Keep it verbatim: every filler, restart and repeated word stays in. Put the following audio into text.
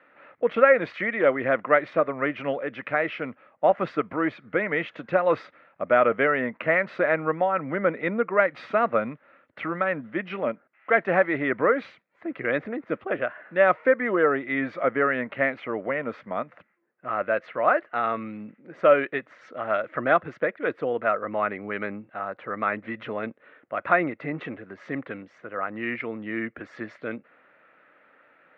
Well, today in the studio we have Great Southern Regional Education Officer Bruce Beamish to tell us about ovarian cancer and remind women in the Great Southern to remain vigilant. Great to have you here, Bruce. Thank you, Anthony. It's a pleasure. Now, February is Ovarian Cancer Awareness Month. Uh, that's right. Um, so it's uh, from our perspective, it's all about reminding women uh, to remain vigilant by paying attention to the symptoms that are unusual, new, persistent.